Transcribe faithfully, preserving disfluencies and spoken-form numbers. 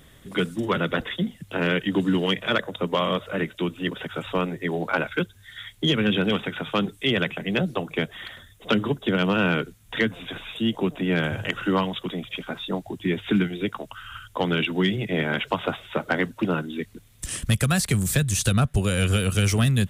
Godbout à la batterie, euh, Hugo Blouin à la contrebasse, Alex Daudier au saxophone et au, à la flûte, et Gabriel Jeannet au saxophone et à la clarinette. Donc, euh, c'est un groupe qui est vraiment euh, très diversifié, côté euh, influence, côté inspiration, côté style de musique qu'on, qu'on a joué. Et euh, je pense que ça, ça apparaît beaucoup dans la musique. Là. Mais comment est-ce que vous faites justement pour re- rejoindre